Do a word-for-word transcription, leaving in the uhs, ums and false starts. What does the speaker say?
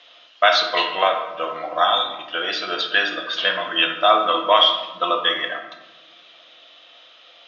Passa pel Clot del Morral i travessa després l'extrem oriental del Bosc de la Peguera.